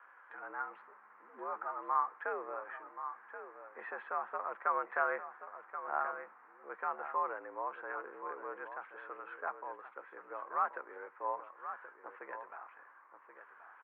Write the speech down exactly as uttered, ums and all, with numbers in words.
to announce work on the Mark two version. He says, so I thought I'd come and tell you um, we can't afford it anymore, so we'll just have to sort of scrap all the stuff you've got, write up your reports, and forget about it.